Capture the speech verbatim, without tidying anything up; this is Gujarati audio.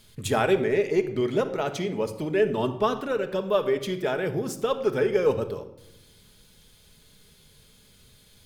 જ્યારે મેં એક દુર્લભ પ્રાચીન વસ્તુને નોંધપાત્ર રકમમાં વેચી ત્યારે હું સ્તબ્ધ થઈ ગયો હતો.